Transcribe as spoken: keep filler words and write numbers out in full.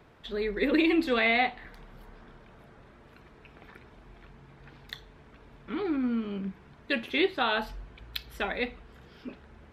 Actually really enjoy it. Mmm, the cheese sauce, sorry.